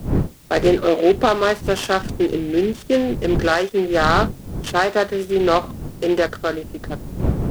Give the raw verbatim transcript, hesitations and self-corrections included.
Bei den Europameisterschaften in München im gleichen Jahr scheiterte sie noch in der Qualifikation.